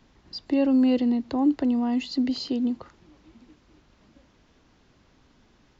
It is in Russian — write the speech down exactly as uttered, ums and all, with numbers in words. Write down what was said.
сбер умеренный тон понимающий собеседник